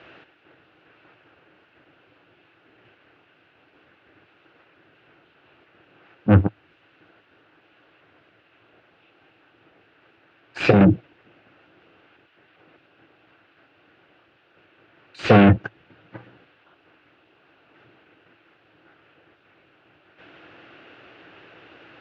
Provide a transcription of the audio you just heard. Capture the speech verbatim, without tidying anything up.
Uhum. Sim, sim.